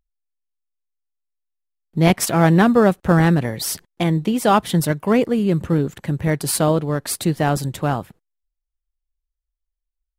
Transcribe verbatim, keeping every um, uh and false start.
Next are a number of parameters, and these options are greatly improved compared to SOLIDWORKS two thousand twelve.